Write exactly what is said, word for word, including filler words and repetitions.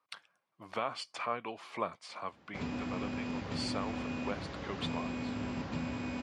Vast tidal flats have been developing on the south and west coastlines.